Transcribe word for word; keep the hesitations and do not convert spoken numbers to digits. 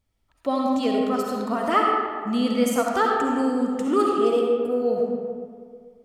पङ्क्तिहरू प्रस्तुत गर्दा निर्देशक त टुलुटुलु हेरेको।